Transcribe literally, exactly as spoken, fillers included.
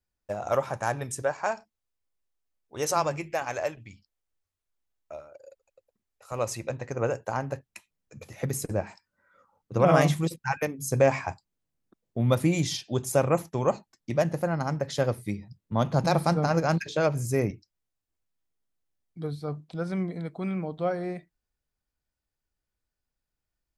اروح اتعلم سباحه، وهي صعبه جدا على قلبي. خلاص يبقى انت كده بدات عندك بتحب السباحه. طب انا معيش اه. فلوس اتعلم سباحه ومفيش، واتصرفت ورحت، يبقى انت فعلا عندك شغف فيها. ما انت هتعرف انت عندك بالظبط. عندك شغف ازاي؟ بالظبط، لازم يكون الموضوع ايه،